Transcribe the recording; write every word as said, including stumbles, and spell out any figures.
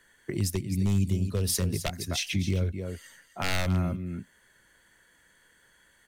it is that you need, and you've got to send it back to the studio. Um,